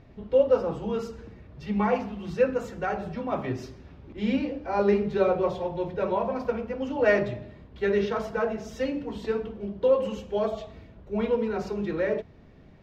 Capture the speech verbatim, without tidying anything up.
por todas as ruas de mais de duzentas cidades de uma vez. E, além de, do asfalto do Vida Nova, nós também temos o L E D, que é deixar a cidade cem por cento com todos os postes, com iluminação de L E D.